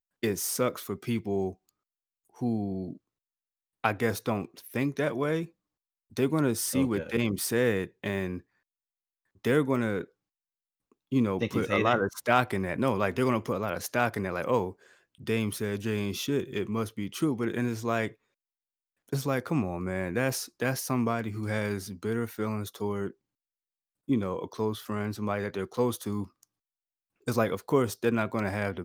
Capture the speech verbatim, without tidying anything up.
it sucks for people who, I guess, don't think that way. They're gonna see what Okay. Dame said, and they're gonna, you know, Think he's put a lot hating? of stock in that. No, like, they're gonna put a lot of stock in that, like, "Oh, Dame said Jay ain't shit, it must be true," but and it's like it's like, come on, man, that's that's somebody who has bitter feelings toward, you know, a close friend, somebody that they're close to. It's like, of course, they're not gonna have the